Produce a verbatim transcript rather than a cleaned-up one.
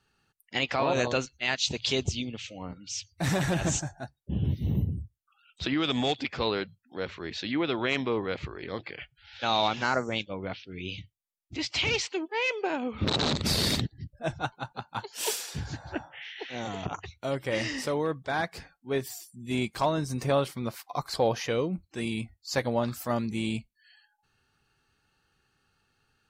Any color oh. that doesn't match the kids' uniforms. So you were the multicolored referee. So you were the rainbow referee. Okay. No, I'm not a rainbow referee. Just taste the rainbow. uh, okay, so we're back with the Collins and Tales from the Foxhole show, the second one from the